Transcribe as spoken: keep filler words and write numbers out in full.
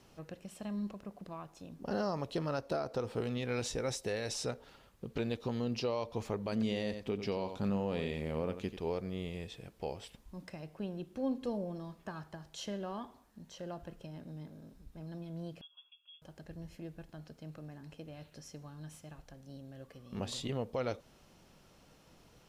perché saremmo un po' preoccupati. Ma no, ma chiama la tata, lo fa venire la sera stessa, lo prende come un gioco, fa il bagnetto, giocano e ora che torni sei a posto. Ok, quindi punto uno, tata ce l'ho, ce l'ho perché è una mia amica, è stata per mio figlio per tanto tempo e me l'ha anche detto, se vuoi una serata dimmelo che vengo. Ma sì, ma poi la